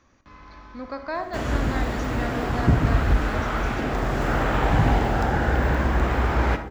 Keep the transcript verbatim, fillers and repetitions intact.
Ну какая национальность преобладает в данной местности?